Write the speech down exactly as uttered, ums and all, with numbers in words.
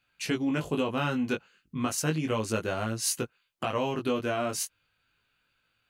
چگونه خداوند مثلی را زده است، قرار داده است